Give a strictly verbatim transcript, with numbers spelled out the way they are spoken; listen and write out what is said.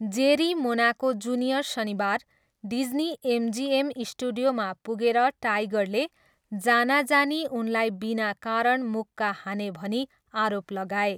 जेरी Monaco junior शनिबार Disney MGM स्टुडियोमा पुगेर टाइगरले जानाजानी उनलाई बिना कारण मुक्का हाने भनी आरोप लगाए।